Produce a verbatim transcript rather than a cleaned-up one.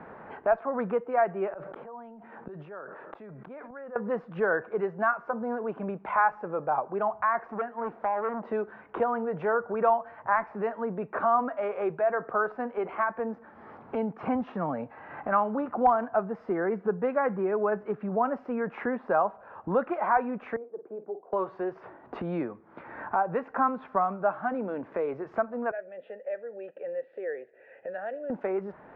That's where we get the idea of killing the jerk. To get rid of this jerk, it is not something that we can be passive about. We don't accidentally fall into killing the jerk. We don't accidentally become a, a better person. It happens intentionally. And on week one of the series, the big idea was if you want to see your true self, look at how you treat the people closest to you. Uh, this comes from the honeymoon phase. It's something that I've mentioned every week in this series. And the honeymoon phase is